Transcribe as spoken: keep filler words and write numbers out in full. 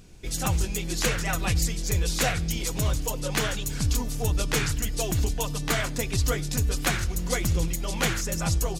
Talk to niggas head out like seats in a sack. Yeah, one for the money, two for the base, three fours for Buster Brown. Take it straight to the face with grace. Don't need no mace as I stroll